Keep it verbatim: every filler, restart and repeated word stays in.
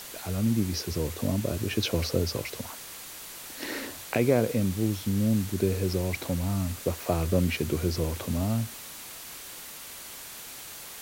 الان این دویست هزار تومان باید بشه چهارصد هزار تومان. اگر امروز نون بوده هزار تومان و فردا میشه دو هزار تومان،